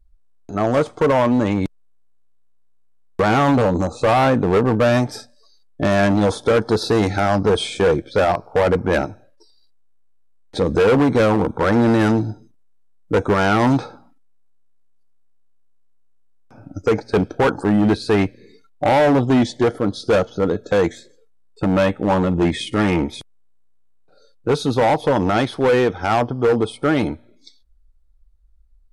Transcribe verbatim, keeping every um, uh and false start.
Now let's put on the ground on the side, the riverbanks, and you'll start to see how this shapes out quite a bit. So there we go, we're bringing in the ground. I think it's important for you to see all of these different steps that it takes to make one of these streams. This is also a nice way of how to build a stream.